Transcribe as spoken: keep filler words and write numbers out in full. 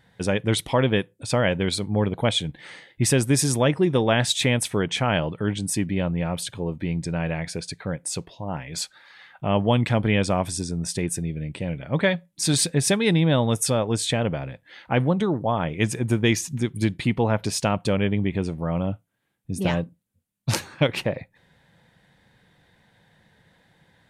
As I, there's part of it. Sorry, there's more to the question. He says, this is likely the last chance for a child. Urgency beyond the obstacle of being denied access to current supplies. Uh, one company has offices in the States and even in Canada. Okay, so send me an email and let's uh, let's chat about it. I wonder why. Is did they did people have to stop donating because of Rona? Is yeah. that okay?